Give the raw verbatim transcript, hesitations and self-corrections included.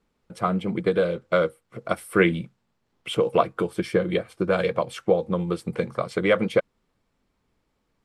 tangent. We did a, a a free sort of like gutter show yesterday about squad numbers and things like that. So if you haven't checked